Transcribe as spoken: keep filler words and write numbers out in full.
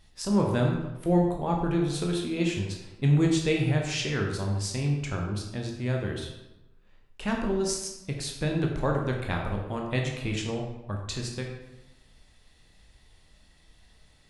Some of them form cooperative associations in which they have shares on the same terms as the others. Capitalists expend a part of their capital on educational, artistic,